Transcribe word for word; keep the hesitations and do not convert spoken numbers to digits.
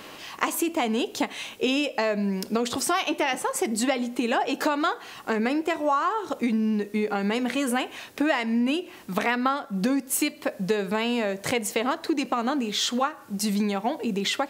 assez Et euh, donc, je trouve ça intéressant, cette dualité-là, et comment un même terroir, une, un même raisin peut amener vraiment deux types de vins euh, très différents, tout dépendant des choix du vigneron et des choix